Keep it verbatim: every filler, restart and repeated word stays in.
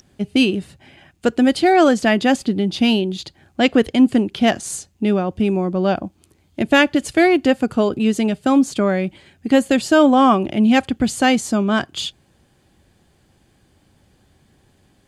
a thief, but the material is digested and changed, like with Infant Kiss, new L P more below. In fact, it's very difficult using a film story because they're so long and you have to precise so much.